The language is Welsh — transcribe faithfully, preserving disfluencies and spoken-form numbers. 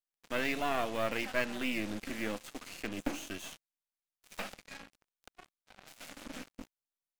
Mae ei law ar ei ben lun yn cuddio twll yn ei drwsus.